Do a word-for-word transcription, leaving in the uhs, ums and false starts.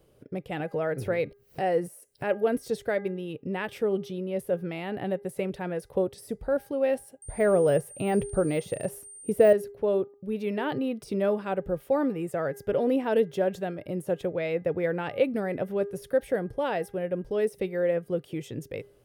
mechanical arts, mm-hmm. right, as at once describing the natural genius of man and at the same time as, quote, superfluous, perilous, and pernicious. He says, quote, we do not need to know how to perform these arts, but only how to judge them in such a way that we are not ignorant of what the scripture implies when it employs figurative locution space.